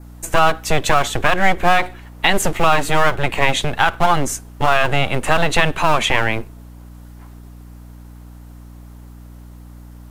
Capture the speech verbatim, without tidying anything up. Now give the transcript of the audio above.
Start to charge the battery pack and supplies your application at once via the intelligent power sharing.